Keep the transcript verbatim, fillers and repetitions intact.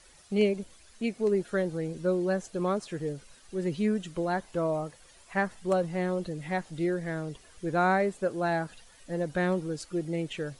Nig, equally friendly, though less demonstrative, was a huge black dog, half bloodhound and half deerhound, with eyes that laughed and a boundless good nature.